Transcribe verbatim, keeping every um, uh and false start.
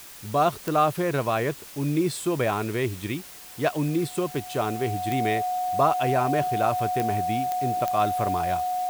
باختلاف روایت انیس سو بیانوے ہجری یا انیس سو پچانوے ہجری میں باایام خلافت مہدی انتقال فرمایا۔